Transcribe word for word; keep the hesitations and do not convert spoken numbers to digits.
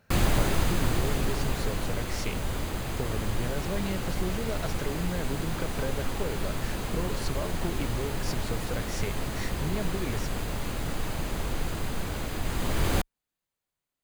восемьсот сорок семь. Поводом для названия послужила остроумная выдумка Фреда Хойла про свалку и Боинг семьсот сорок семь. У меня были